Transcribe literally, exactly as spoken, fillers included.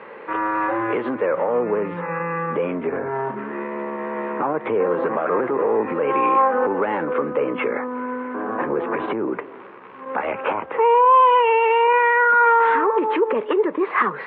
Isn't there always danger? Our tale is about a little old lady who ran from danger and was pursued by a cat. How did you get into this house?